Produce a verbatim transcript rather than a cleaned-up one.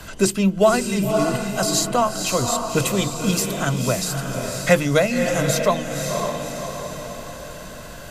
that's been widely viewed as a stark choice between east and west. Heavy rain and strong